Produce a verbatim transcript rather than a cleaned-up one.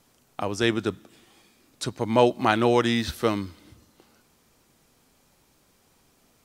I was able to, to promote minorities from